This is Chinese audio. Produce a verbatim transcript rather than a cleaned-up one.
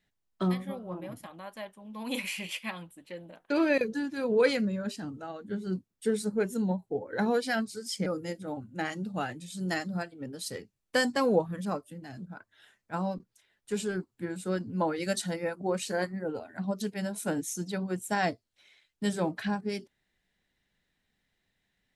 但是我没有嗯，想到在中东也是这样子，真的。对对对，我也没有想到，就是就是会这么火。然后像之前有那种男团，就是男团里面的谁，但但我很少追男团。然后就是比如说某一个成员过生日了，然后这边的粉丝就会在那种咖啡